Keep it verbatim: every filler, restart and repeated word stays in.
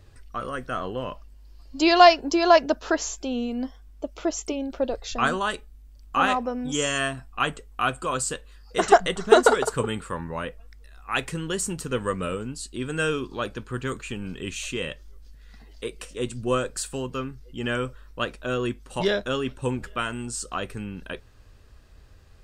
I like that a lot. Do you like do you like the pristine the pristine production? I like on I albums? Yeah, I I've got to say it it depends where it's coming from, right? I can listen to the Ramones even though like the production is shit. It it works for them, you know? Like early pop yeah. early punk bands I can